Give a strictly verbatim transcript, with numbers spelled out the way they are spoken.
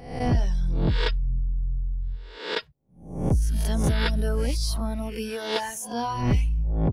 Sometimes I wonder which one will be your last lie.